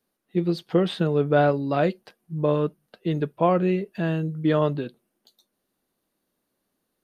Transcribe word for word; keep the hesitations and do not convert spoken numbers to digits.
He was personally well liked, both in the party and beyond it.